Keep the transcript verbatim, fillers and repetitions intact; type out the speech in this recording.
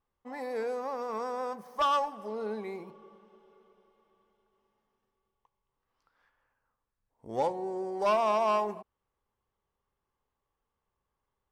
من فضله والله